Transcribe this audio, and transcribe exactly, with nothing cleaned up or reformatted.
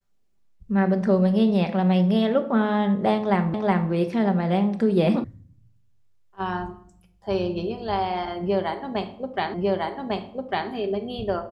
Mà bình thường mày nghe nhạc là mày nghe lúc ờ, đang làm đang làm việc hay là mày đang thư giãn? À, thì dĩ nhiên là giờ rảnh đó mày, lúc rảnh giờ rảnh đó mày, lúc rảnh thì mới nghe được.